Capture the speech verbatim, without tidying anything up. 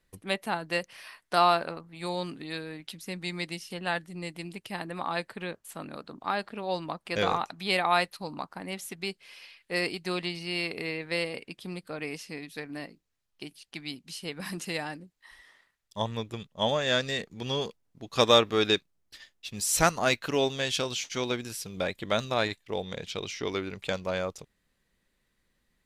metalde daha e, yoğun, e, kimsenin bilmediği şeyler dinlediğimde kendimi aykırı sanıyordum. Aykırı olmak ya da Evet. a- bir yere ait olmak, hani hepsi bir e, ideoloji e, ve kimlik arayışı üzerine geç gibi bir şey bence yani. Anladım ama yani bunu bu kadar böyle, şimdi sen aykırı olmaya çalışıyor olabilirsin belki. Ben de aykırı olmaya çalışıyor olabilirim kendi hayatım.